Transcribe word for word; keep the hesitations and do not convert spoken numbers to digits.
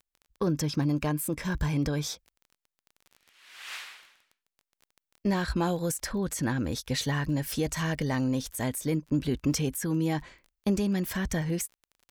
und durch meinen ganzen Körper hindurch. Nach Mauros Tod nahm ich geschlagene vier Tage lang nichts als Lindenblütentee zu mir, in den mein Vater höchst